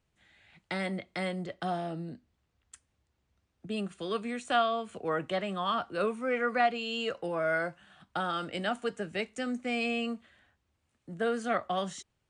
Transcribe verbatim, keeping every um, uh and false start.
and and um, being full of yourself, or getting off, over it already, or um, enough with the victim thing. Those are all sh-